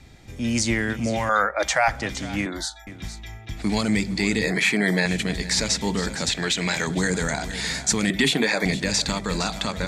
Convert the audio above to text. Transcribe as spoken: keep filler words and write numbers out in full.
easier, more attractive to use. We want to make data and machinery management accessible to our customers no matter where they're at. So in addition to having a desktop or laptop